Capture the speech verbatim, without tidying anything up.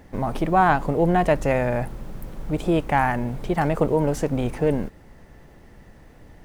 หมอคิดว่าคุณอุ้มน่าจะเจอวิธีการที่ทำให้คุณอุ้มรู้สึกดีขึ้น